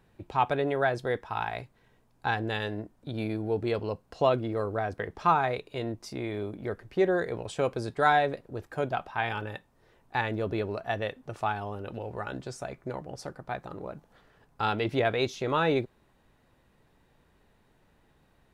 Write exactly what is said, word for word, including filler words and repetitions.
You pop it in your Raspberry Pi, and then you will be able to plug your Raspberry Pi into your computer. It will show up as a drive with code.py on it, and you'll be able to edit the file, and it will run just like normal CircuitPython would. Um, if you have H D M I, you